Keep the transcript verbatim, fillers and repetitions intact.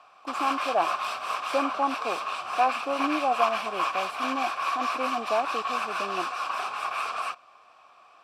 कुषाणफोरा जनपनखौ राजगढ़नि राजा महरै गायसननो सान्थ्रि हानजा दैथायहरदोंमोन।